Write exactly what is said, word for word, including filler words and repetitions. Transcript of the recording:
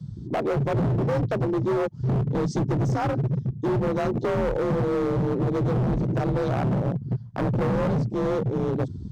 varios, varios elementos donde quiero eh, sintetizar y por lo tanto eh, lo que quiero manifestarle a, a los proveedores que eh, los